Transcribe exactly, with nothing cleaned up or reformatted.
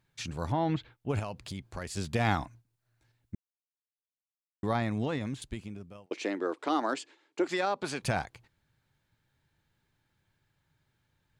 for homes would help keep prices down. Ryan Williams, speaking to the Belleville Chamber of Commerce, took the opposite tack.